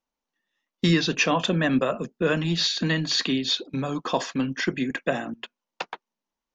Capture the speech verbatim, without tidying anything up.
He is a charter member of Bernie Senensky's Moe Koffman tribute band.